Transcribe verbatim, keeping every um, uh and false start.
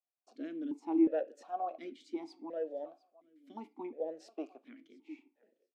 Today I'm going to tell you about the Tannoy H T S one oh one five point one speaker package.